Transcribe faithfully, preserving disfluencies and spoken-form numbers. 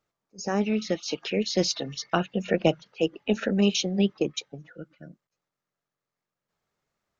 Designers of secure systems often forget to take information leakage into account.